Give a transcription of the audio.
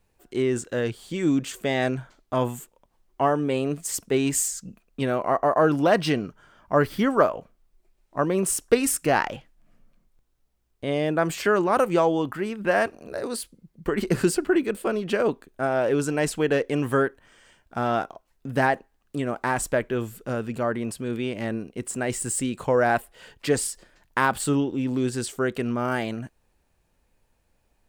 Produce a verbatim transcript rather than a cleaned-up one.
is a huge fan of our main space, you know, our, our, our legend, our hero, our main space guy. And I'm sure a lot of y'all will agree that it was pretty, it was a pretty good, funny joke. Uh, it was a nice way to invert uh, that, you know, aspect of uh, the Guardians movie. And it's nice to see Korath just absolutely lose his freaking mind.